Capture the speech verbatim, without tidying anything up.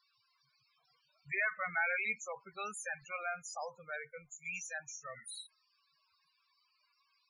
They are primarily tropical, Central and South American trees and shrubs.